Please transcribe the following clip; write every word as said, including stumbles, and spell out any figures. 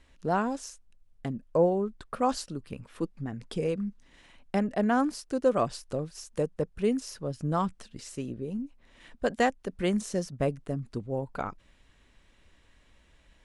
Last, an old, cross-looking footman came and announced to the Rostovs that the prince was not receiving, but that the princess begged them to walk up.